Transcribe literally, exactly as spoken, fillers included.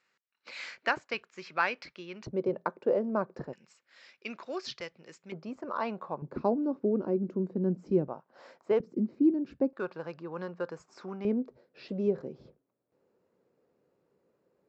Das deckt sich weitgehend mit den aktuellen Markttrends. In Großstädten ist mit diesem Einkommen kaum noch Wohneigentum finanzierbar. Selbst in vielen Speckgürtelregionen wird es zunehmend schwierig.